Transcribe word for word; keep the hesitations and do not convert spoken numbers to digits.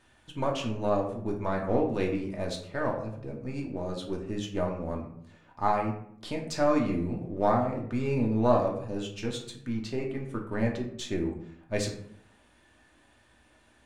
As much in love with my old lady as Carol evidently was with his young one. I can't tell you why being in love has just to be taken for granted, too. I